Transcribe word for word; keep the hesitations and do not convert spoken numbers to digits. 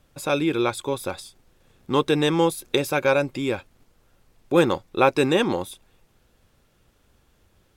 salir las cosas. No tenemos esa garantía. Bueno, la tenemos.